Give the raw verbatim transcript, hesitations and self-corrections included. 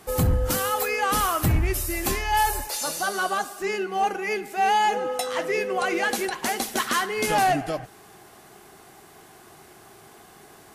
قوي من السنين اصلى بس المر الفين عايزين وياك نحس حنين.